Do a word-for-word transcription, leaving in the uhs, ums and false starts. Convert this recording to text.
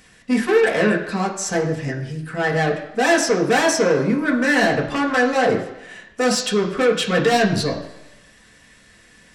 Before Eric caught sight of him, he cried out, "Vassal, vassal, you were mad, upon my life, thus to approach my damsel."